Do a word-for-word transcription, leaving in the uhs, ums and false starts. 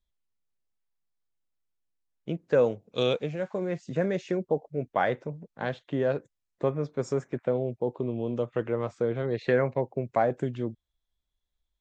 Então, hã, eu já comecei já mexi um pouco com Python, acho que a todas as pessoas que estão um pouco no mundo da programação já mexeram um pouco com Python de